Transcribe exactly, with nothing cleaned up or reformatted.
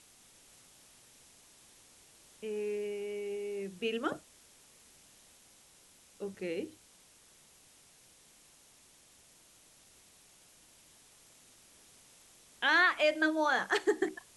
Eh, Vilma, ok. Ah, Edna Moda.